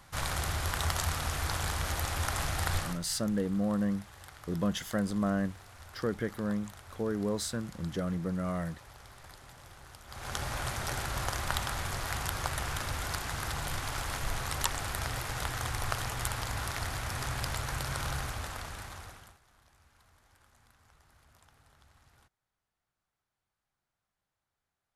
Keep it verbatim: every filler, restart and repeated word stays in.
on a Sunday morning with a bunch of friends of mine, Troy Pickering, Corey Wilson, and Johnny Bernard.